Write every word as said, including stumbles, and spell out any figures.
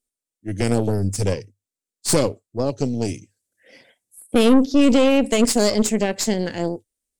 you're going to learn today. So welcome, Lee. Thank you, Dave. Thanks for the introduction. I